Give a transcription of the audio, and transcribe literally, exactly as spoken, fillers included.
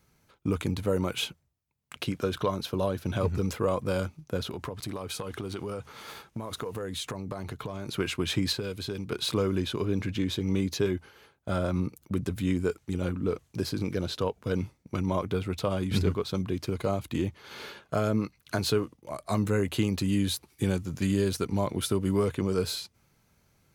looking to very much keep those clients for life and help mm-hmm. them throughout their, their sort of property life cycle, as it were. Mark's got a very strong bank of clients, which which he's servicing, but slowly sort of introducing me to, um, with the view that, you know, look, this isn't going to stop when, when Mark does retire. You've mm-hmm. still got somebody to look after you. Um, and so I'm very keen to use, you know, the, the years that Mark will still be working with us